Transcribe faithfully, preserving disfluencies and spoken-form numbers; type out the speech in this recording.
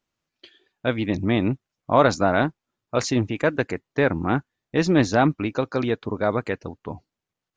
Evidentment, a hores d'ara, el significat d'aquest terme és més ampli que el que li atorgava aquest autor.